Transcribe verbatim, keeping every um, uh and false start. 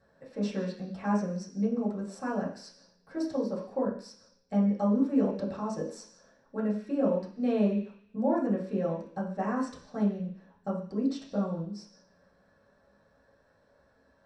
Fissures and chasms mingled with silex, crystals of quartz, and alluvial deposits, when a field, nay, more than a field, a vast plain of bleached bones,